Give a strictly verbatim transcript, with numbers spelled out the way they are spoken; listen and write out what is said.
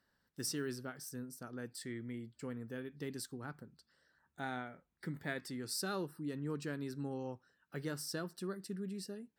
the series of accidents that led to me joining the data school happened. Uh, compared to yourself, and your journey is more, I guess, self-directed, would you say?